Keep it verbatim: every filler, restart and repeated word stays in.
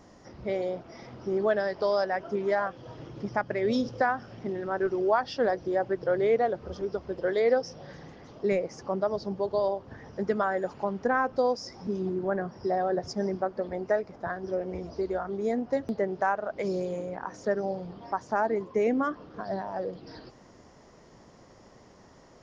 eh, y bueno, de toda la actividad que está prevista en el mar uruguayo, la actividad petrolera, los proyectos petroleros. Les contamos un poco el tema de los contratos y bueno, la evaluación de impacto ambiental que está dentro del Ministerio de Ambiente. Intentar eh, hacer un, pasar el tema al